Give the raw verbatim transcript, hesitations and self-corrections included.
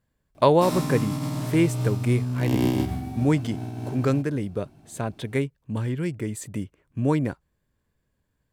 ꯑꯋꯥꯕ ꯀꯔꯤ ꯐꯦꯁ ꯇꯧꯒꯦ ꯍꯥꯏꯔꯒꯗꯤ ꯃꯣꯏꯒꯤ ꯈꯨꯡꯒꯪꯗ ꯂꯩꯕ ꯁꯥꯇ꯭ꯔꯒꯩ ꯃꯍꯩꯔꯣꯏꯒꯩꯁꯤꯗꯤ ꯃꯣꯏꯅ